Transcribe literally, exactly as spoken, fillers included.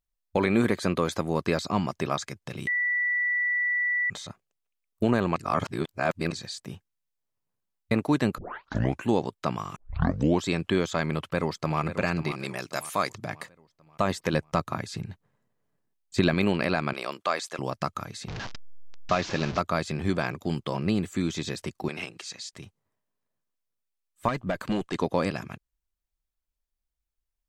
Olin yhdeksäntoistavuotias ammattilaskettelija. Unelmat artiut täydellisesti. En kuitenkaan muut luovuttamaan. Vuosien työ sai minut perustamaan brändin nimeltä Fightback, taistele takaisin. Sillä minun elämäni on taistelua takaisin. Taistelen takaisin hyvään kuntoon niin fyysisesti kuin henkisesti. Fightback muutti koko elämän.